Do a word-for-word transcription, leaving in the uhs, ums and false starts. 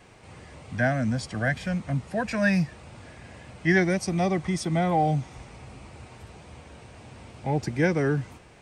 down in this direction. Unfortunately, either that's another piece of metal altogether,